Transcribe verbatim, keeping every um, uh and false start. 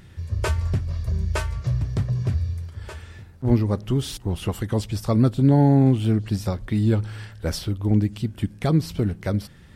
Bonjour à tous. Bon, sur Fréquence Mistral maintenant, j'ai le plaisir d'accueillir la seconde équipe du C A M S P, le C A M S